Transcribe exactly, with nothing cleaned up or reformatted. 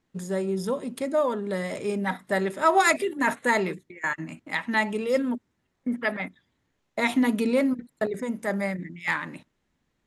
زي ذوقي كده ولا ايه؟ نختلف، او اكيد نختلف، يعني احنا جيلين مختلفين تمام. احنا جيلين مختلفين تماما يعني.